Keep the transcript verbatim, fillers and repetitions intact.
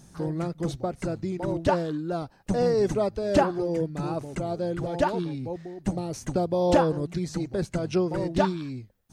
con la cosparsa di Nutella. Ehi fratello, ma fratello a chi? Ma sta buono, ti si pesta giovedì.